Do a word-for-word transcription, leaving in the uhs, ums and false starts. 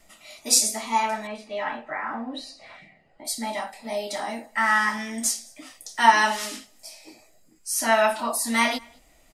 This is the hair and those are the eyebrows. It's made up of Play-Doh. And um, so I've got some L E